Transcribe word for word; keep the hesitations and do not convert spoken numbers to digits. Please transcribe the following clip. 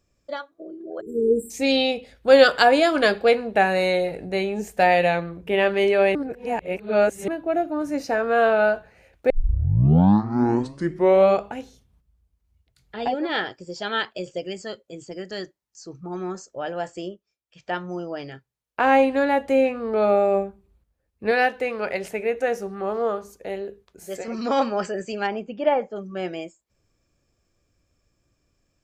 Era muy bueno. Sí, bueno, había una cuenta de, de Instagram que era medio... en- No me acuerdo cómo se llamaba, pero tipo... Ay, Hay una que se llama El secreto, El secreto de sus momos o algo así, que está muy buena. ay, no la tengo. No la tengo. El secreto de sus momos. El De sus secreto. momos encima, ni siquiera de sus memes.